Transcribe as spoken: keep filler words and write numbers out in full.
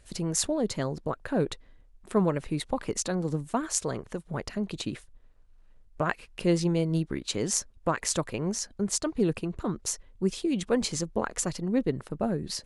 fitting Swallowtail's black coat, from one of whose pockets dangled a vast length of white handkerchief. Black kerseymere knee breeches, black stockings, and stumpy-looking pumps, with huge bunches of black satin ribbon for bows.